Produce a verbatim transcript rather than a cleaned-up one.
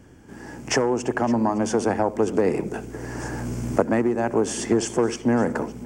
chose to come among us as a helpless babe. But maybe that was his first miracle.